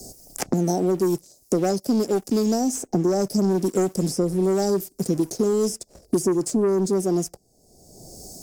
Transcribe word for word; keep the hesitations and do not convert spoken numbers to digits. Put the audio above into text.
And that will be the welcome opening mass, and the icon will be open. So if you arrive, it will be closed. You see the two angels, and as